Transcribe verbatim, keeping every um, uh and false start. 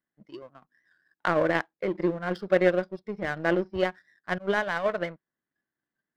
veintiuno. Ahora, el Tribunal Superior de Justicia de Andalucía anula la orden